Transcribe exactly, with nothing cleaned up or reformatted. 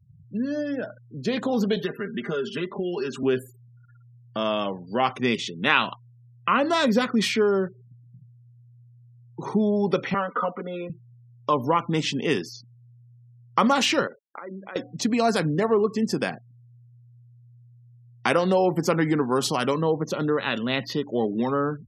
Yeah, J. Cole's a bit different because J. Cole is with uh, Rock Nation. Now, I'm not exactly sure who the parent company of Rock Nation is. I'm not sure. I, I, to be honest, I've never looked into that. I don't know if it's under Universal. I don't know if it's under Atlantic or Warner